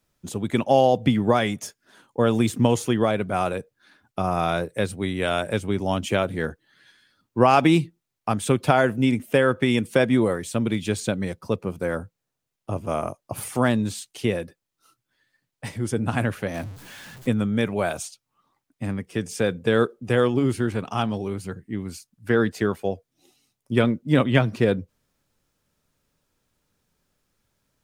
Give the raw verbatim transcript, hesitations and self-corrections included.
so we can all be right, or at least mostly right about it, uh, as we uh, as we launch out here. Robbie, I'm so tired of needing therapy in February. Somebody just sent me a clip of their of a, a friend's kid who's a Niner fan in the Midwest, and the kid said they're they're losers and I'm a loser. He was very tearful, young you know young kid.